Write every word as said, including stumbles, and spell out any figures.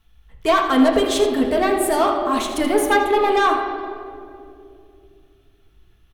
त्या अनपेक्षित घटनांचं आश्चर्यच वाटलं मला.